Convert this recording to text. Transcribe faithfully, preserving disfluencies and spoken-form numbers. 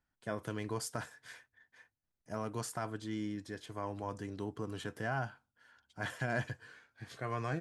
Que ela também gostava, ela gostava de, de ativar o modo em dupla no G T A. Aí ficava nós